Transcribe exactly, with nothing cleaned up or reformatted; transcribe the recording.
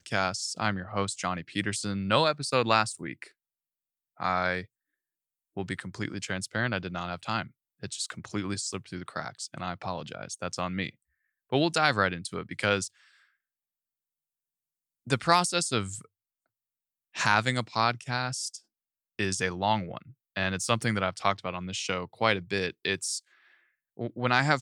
Podcasts. I'm your host, Johnny Peterson. No episode last week. I will be completely transparent. I did not have time. It just completely slipped through the cracks, and I apologize. That's on me. But we'll dive right into it because the process of having a podcast is a long one, and it's something that I've talked about on this show quite a bit. It's when I have